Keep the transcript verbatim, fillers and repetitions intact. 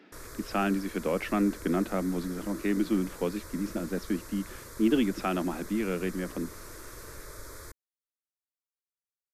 Die Zahlen, die Sie für Deutschland genannt haben, wo Sie gesagt haben, okay, müssen wir mit Vorsicht genießen. Also selbst wenn ich die niedrige Zahl nochmal halbiere, reden wir von